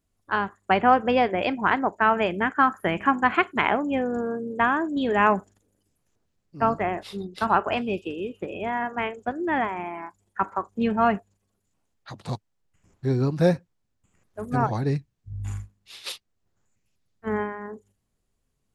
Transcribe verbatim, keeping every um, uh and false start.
À, vậy thôi, bây giờ để em hỏi anh một câu này, nó không sẽ không có hack não như đó nhiều đâu. Câu Ừ. trả ừ, câu hỏi của em thì chỉ sẽ mang tính đó là học thuật nhiều thôi. Học thuật ghê gớm thế. Đúng Em rồi. hỏi đi. À,